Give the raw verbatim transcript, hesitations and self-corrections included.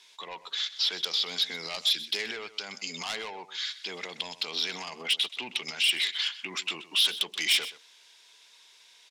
krok Sveta slovenskej organizácie delí o tom i majú tie vrednoty oziroma v štatutu našich društv se to píše.